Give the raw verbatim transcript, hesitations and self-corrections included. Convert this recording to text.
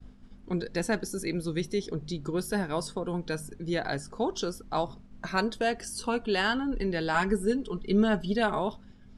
Und deshalb ist es eben so wichtig und die größte Herausforderung, dass wir als Coaches auch Handwerkszeug lernen, in der Lage sind und immer wieder auch